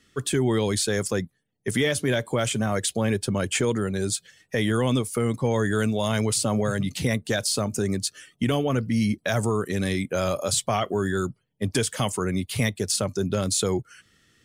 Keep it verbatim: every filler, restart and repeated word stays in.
Or two, we always say, if like, if you ask me that question, how I explain it to my children is, hey, you're on the phone call or you're in line with somewhere and you can't get something. It's, you don't want to be ever in a, uh, a spot where you're in discomfort and you can't get something done. So